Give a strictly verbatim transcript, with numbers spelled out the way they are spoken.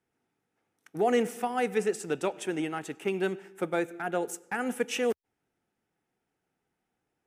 One in five visits to the doctor in the United Kingdom for both adults and for children